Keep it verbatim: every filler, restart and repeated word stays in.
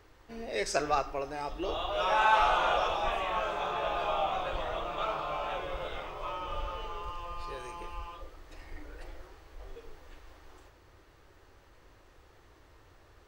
एक सलवात पढ़ दें आप लोग।